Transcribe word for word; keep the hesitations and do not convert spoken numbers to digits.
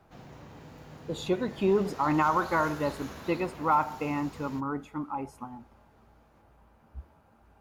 The Sugar Cubes are now regarded as the biggest rock band to emerge from Iceland.